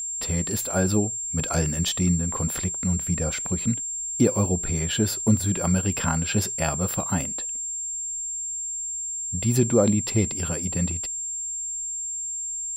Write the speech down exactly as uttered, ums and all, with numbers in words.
Tät ist also, mit allen entstehenden Konflikten und Widersprüchen, ihr europäisches und südamerikanisches Erbe vereint. Diese Dualität ihrer Identität